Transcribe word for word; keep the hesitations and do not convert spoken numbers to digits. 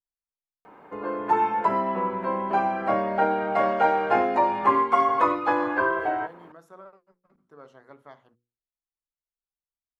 مثلا تبقى شغال فيها